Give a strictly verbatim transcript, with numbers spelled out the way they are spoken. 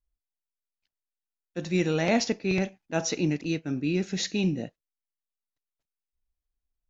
It wie de lêste kear dat se yn it iepenbier ferskynde.